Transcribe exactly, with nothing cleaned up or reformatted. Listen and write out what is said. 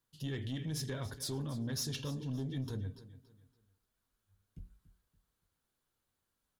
die Ergebnisse der Aktion am Messestand und im Internet.